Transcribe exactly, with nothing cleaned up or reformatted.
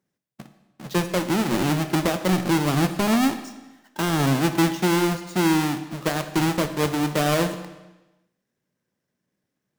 just like easy. And you can definitely learn from it. Um, you can choose to grab things like Libby does